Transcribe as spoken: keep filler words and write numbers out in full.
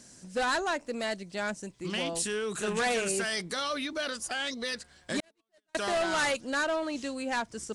So I like the Magic Johnson theme. Me too, because you're going to say, go, you better sing, bitch. And yeah, because I feel out. like not only do we have to support